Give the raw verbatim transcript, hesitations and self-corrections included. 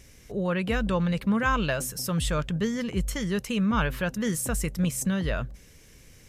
Åriga Dominic Morales som kört bil i tio timmar för att visa sitt missnöje.